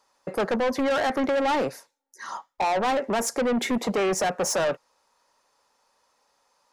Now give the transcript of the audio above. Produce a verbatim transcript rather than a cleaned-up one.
applicable to your everyday life. All right, let's get into today's episode.